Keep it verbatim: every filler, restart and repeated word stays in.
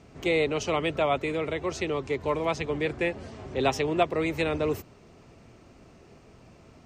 que no solamente ha batido el récord, sino que Córdoba se convierte en la segunda provincia en Andalucía